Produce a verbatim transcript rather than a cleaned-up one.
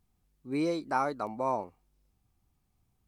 វាយដោយដំបង